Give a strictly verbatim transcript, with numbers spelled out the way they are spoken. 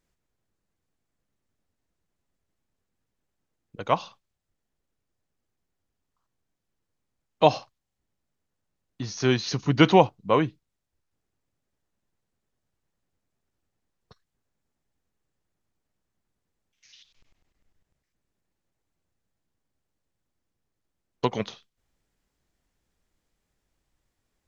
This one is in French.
D'accord? Oh, il se, il se fout de toi. Bah oui. Ton compte.